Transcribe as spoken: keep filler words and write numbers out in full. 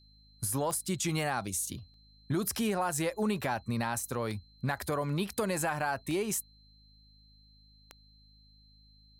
Zlosti či nenávisti. Ľudský hlas je unikátny nástroj, na ktorom nikto nezahrá tie isté